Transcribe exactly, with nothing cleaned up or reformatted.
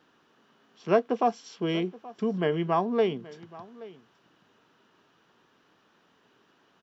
Select the fastest way to Marymount Lane.